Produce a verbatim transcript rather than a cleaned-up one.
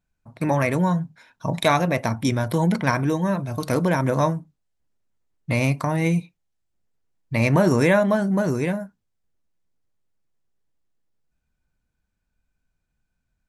cái môn này đúng không? Không cho cái bài tập gì mà tôi không biết làm luôn á, bà có thử bữa làm được không? Nè coi, nè mới gửi đó, mới mới gửi đó.